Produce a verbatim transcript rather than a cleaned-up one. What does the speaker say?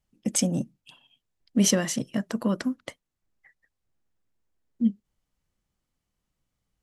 うちに、ビシバシやっとこうと思って。うん